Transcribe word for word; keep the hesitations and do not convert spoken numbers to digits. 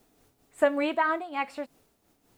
Some rebounding exercises